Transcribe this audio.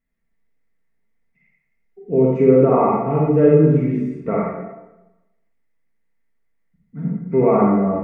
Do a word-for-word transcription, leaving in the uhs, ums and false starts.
我觉得啊，它是在日据时代，不然呢？